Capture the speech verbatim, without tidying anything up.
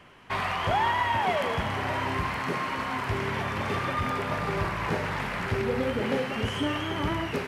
You make it make me smile.